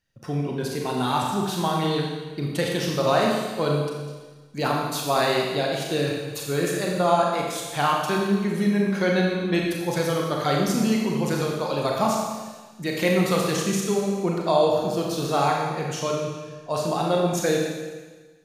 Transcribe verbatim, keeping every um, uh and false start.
Punkt um das Thema Nachwuchsmangel im technischen Bereich. Und wir haben zwei ja echte Zwölfender-Experten gewinnen können mit Professor Doktor Kai Hinzenweg und Professor Doktor Oliver Kraft. Wir kennen uns aus der Stiftung und auch sozusagen schon aus einem anderen Umfeld.